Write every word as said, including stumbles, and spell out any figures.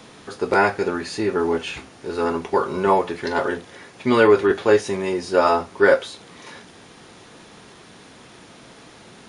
There's the back of the receiver, which is an important note if you're not re familiar with replacing these uh, grips.